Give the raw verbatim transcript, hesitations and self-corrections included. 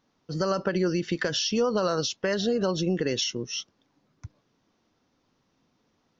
de la periodificació de la despesa i dels ingressos.